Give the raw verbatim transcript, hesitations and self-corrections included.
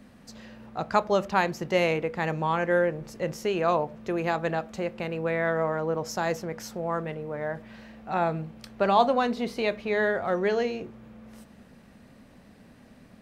a couple of times a day to kind of monitor and, and see, oh, do we have an uptick anywhere or a little seismic swarm anywhere? Um, but all the ones you see up here are really